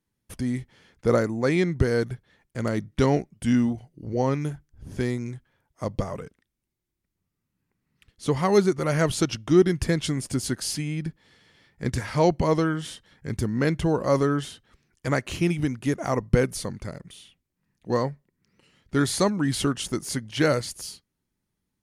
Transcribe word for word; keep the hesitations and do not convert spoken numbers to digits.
that I lay in bed and I don't do one thing about it. So how is it that I have such good intentions to succeed and to help others and to mentor others, and I can't even get out of bed sometimes? Well, there's some research that suggests